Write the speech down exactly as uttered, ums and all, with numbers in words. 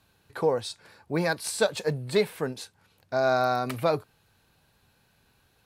chorus. We had such a different um, vocal.